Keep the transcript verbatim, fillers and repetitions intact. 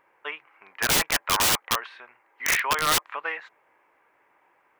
Did I get the right person? You sure you're up for this?